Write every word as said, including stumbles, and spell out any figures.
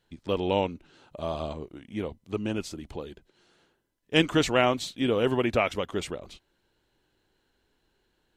let alone, uh, you know, the minutes that he played. And Chris Rounds, you know, everybody talks about Chris Rounds.